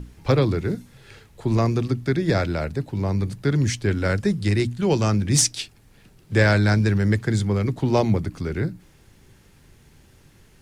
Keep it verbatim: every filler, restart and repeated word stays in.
paraları kullandırdıkları yerlerde, kullandırdıkları müşterilerde gerekli olan risk değerlendirme mekanizmalarını kullanmadıkları